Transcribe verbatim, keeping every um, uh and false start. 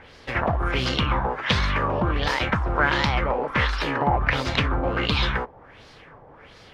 Who likes Fridays? Back company.